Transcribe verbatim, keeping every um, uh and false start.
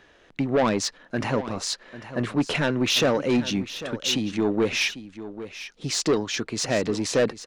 Be wise and help us, and if we can, we shall aid you to achieve your wish. He still shook his head as he said,